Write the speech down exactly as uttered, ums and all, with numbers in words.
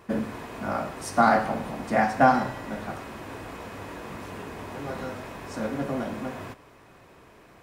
สไตล์ของของแจ๊สได้นะครับเราจะเสริมไปตรงไหนไหม